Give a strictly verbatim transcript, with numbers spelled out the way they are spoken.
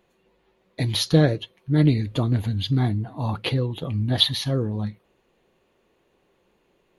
Instead, many of Donovan's men are killed unnecessarily.